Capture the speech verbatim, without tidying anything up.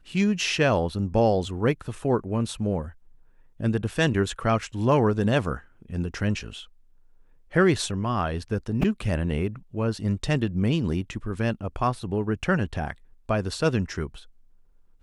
Huge shells and balls raked the fort once more, and the defenders crouched lower than ever in the trenches. Harry surmised that the new cannonade was intended mainly to prevent a possible return attack by the Southern troops.